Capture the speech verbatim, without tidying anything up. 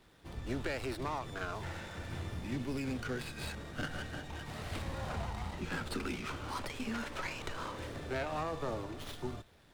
You bear his mark now. You believe in curses. You have to leave. What are you afraid of? There are those who